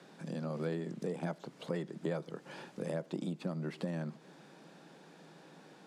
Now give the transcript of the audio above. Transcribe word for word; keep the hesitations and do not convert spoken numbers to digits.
You know, they, they have to play together. They have to each understand